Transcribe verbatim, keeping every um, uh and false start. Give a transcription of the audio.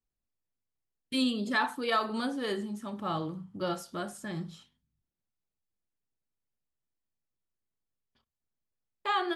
Sim, já fui algumas vezes em São Paulo. Gosto bastante.